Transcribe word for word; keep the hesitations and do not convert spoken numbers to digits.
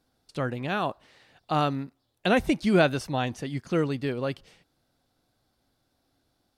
starting out. Um, and I think you have this mindset. You clearly do. Like,